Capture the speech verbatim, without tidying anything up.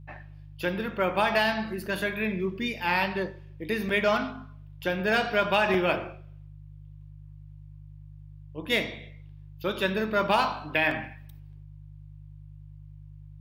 Chandraprabha Dam is constructed in U P and it is made on Chandraprabha River. Okay, so Chandraprabha Dam.